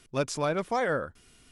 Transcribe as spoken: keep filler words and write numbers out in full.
Let's light a fire.